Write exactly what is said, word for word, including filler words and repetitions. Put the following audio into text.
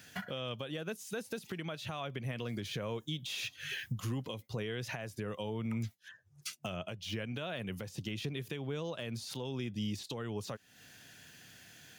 Uh, but yeah, that's that's that's pretty much how I've been handling the show. Each group of players has their own uh, agenda and investigation, if they will, and slowly the story will start